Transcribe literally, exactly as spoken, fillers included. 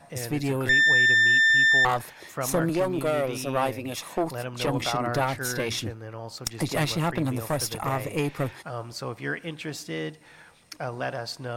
This video it's a great way to meet people of from some young girls arriving at Hope Junction Dart Station. And then also just it actually happened on the first of April. Um, so if you're interested, uh, let us know.